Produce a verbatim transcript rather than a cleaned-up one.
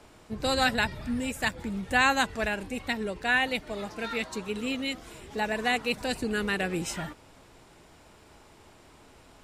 Todas las mesas pintadas por artistas locales, por los propios chiquilines. La verdad que esto es una maravilla.